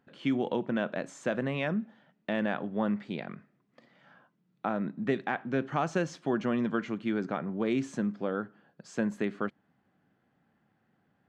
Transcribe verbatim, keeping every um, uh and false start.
queue will open up at seven a m and at one p m Um, the process for joining the virtual queue has gotten way simpler since they first